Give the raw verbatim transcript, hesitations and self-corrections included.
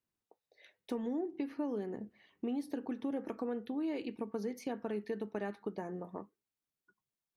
Тому – півхвилини – міністр культури прокоментує і пропозиція перейти до порядку денного.